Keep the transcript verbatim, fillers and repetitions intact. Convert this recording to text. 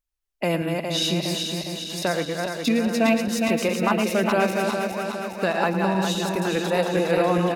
And she started doing things to get money for drugs that I know she's going to regret later on.